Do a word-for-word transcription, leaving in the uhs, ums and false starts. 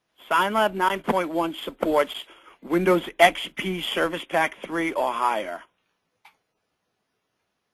Scilab nine point one supports Windows X P Service Pack three or higher.